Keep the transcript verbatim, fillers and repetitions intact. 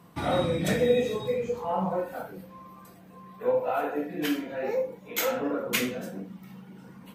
কিছু খাওয়ানো হয় থাকে এবং তার ক্ষেত্রে যদি এটা এই কাণ্ডটা ঘটেই থাকে